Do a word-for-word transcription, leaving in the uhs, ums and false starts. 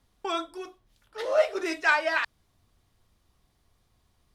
มึงกูกูกูดีใจอ่ะ